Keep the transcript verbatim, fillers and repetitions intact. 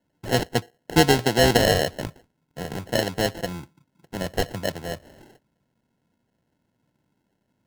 If the kid is to go there and, and tell the person, you know, person better there.